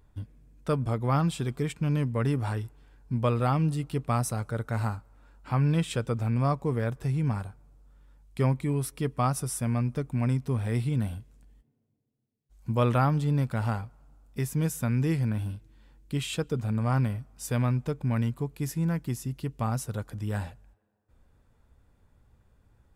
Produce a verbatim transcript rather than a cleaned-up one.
तब भगवान श्री कृष्ण ने बड़े भाई बलराम जी के पास आकर कहा, हमने शतधन्वा को व्यर्थ ही मारा, क्योंकि उसके पास स्यमंतक मणि तो है ही नहीं। बलराम जी ने कहा, इसमें संदेह नहीं कि शतधन्वा ने स्यमंतक मणि को किसी न किसी के पास रख दिया है।